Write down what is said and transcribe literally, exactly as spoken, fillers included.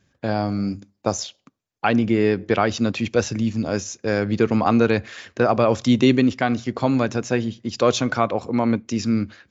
ähm, dass einige Bereiche natürlich besser liefen als äh, wiederum andere. Da, aber auf die Idee bin ich gar nicht gekommen, weil tatsächlich ich Deutschlandcard auch immer mit diesem